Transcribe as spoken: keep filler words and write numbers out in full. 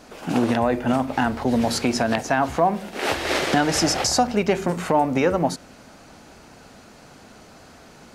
we're going to open up and pull the mosquito net out from. Now this is subtly different from the other mosquito